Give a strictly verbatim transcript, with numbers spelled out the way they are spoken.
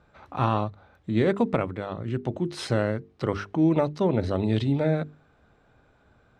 A je jako pravda, že pokud se trošku na to nezaměříme